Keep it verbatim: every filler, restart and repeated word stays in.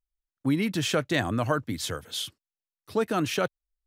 We need to shut down the heartbeat service. Click on Shut